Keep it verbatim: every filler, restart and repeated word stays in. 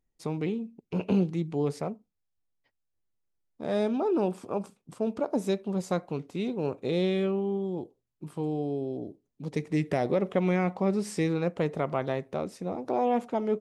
São bem de boa, sabe? É, mano, f- foi um prazer conversar contigo. Eu vou, vou ter que deitar agora, porque amanhã eu acordo cedo, né, pra ir trabalhar e tal. Senão a galera vai ficar meio